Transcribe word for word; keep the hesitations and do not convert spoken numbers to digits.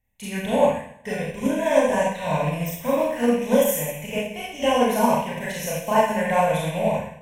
Dear door, go to Blue Nile dot com and use promo code LISTEN to get fifty dollars off your purchase of five hundred dollars or more.